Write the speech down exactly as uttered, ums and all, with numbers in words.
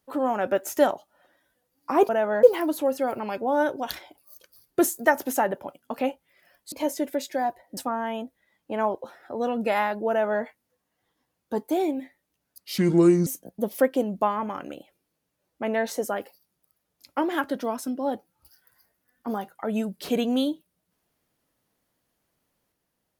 corona, but still. I whatever didn't have a sore throat, and I'm like, what? What? But that's beside the point, okay? So tested for strep, it's fine, you know, a little gag, whatever. But then she lays the freaking bomb on me. My nurse is like, I'm gonna have to draw some blood. I'm like, are you kidding me?